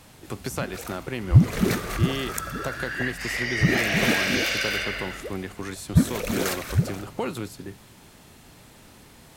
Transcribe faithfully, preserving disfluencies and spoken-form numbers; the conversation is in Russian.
подписались на премиум. И так как вместе с релизом премиум они считали о том, что у них уже семьсот миллионов активных пользователей,